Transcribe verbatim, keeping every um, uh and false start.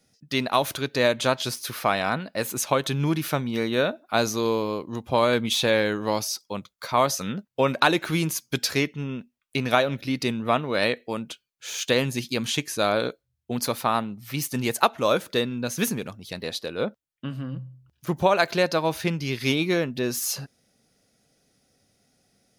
den Auftritt der Judges zu feiern. Es ist heute nur die Familie, also RuPaul, Michelle, Ross und Carson. Und alle Queens betreten in Reihe und Glied den Runway und stellen sich ihrem Schicksal, um zu erfahren, wie es denn jetzt abläuft, denn das wissen wir noch nicht an der Stelle. Mhm. RuPaul erklärt daraufhin die Regeln des